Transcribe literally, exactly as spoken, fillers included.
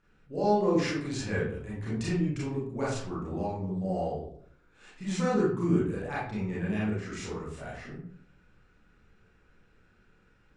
Waldo shook his head and continued to look westward along the mall. He's rather good at acting in an amateur sort of fashion.